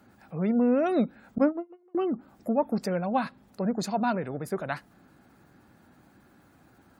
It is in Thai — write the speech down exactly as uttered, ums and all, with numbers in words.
เฮ้ยมึงมึงมึงมึงมึงกูว่ากูเจอแล้วว่ะตัวนี้กูชอบมากเลยเดี๋ยวกูไปซื้อกันนะ